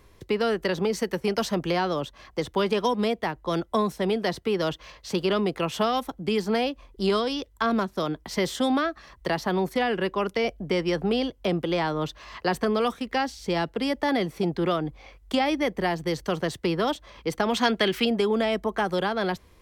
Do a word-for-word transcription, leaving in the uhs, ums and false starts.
Despido de tres mil setecientos empleados. Después llegó Meta con once mil despidos. Siguieron Microsoft, Disney y hoy Amazon se suma tras anunciar el recorte de diez mil empleados. Las tecnológicas se aprietan el cinturón. ¿Qué hay detrás de estos despidos? ¿Estamos ante el fin de una época dorada en las